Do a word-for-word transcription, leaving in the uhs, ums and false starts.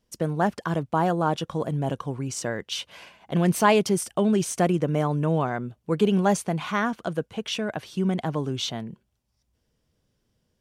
It's been left out of biological and medical research. And when scientists only study the male norm, we're getting less than half of the picture of human evolution.